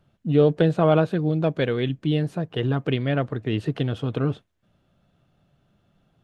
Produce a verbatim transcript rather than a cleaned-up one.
Yo pensaba la segunda, pero él piensa que es la primera porque dice que nosotros